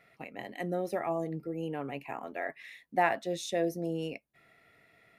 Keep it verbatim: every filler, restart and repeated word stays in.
appointment, and those are all in green on my calendar. That just shows me